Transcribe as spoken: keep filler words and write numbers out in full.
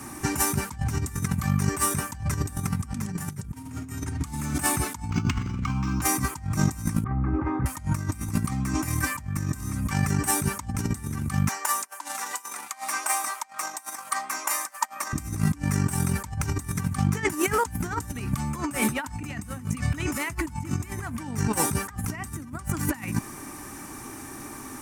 Danilo Sanfli, o melhor criador de playback de Pernambuco. Acesse o nosso site